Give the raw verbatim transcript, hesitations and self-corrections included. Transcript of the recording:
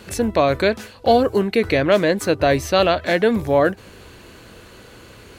Jackson Parker और उनके cameraman सत्ताईस साला एडम वार्ड